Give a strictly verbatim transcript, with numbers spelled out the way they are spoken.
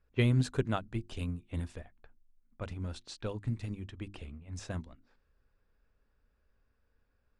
James could not be king in effect, but he must still continue to be king in semblance.